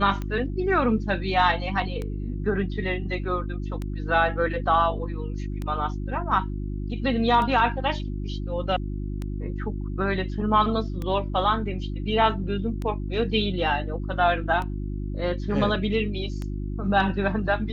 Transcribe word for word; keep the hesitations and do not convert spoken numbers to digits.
Manastır'ını biliyorum tabii yani hani görüntülerini de gördüm, çok güzel böyle dağa oyulmuş bir manastır ama gitmedim ya. Bir arkadaş gitmişti, o da e, çok böyle tırmanması zor falan demişti. Biraz gözüm korkmuyor değil yani, o kadar da e, Evet. tırmanabilir miyiz merdivenden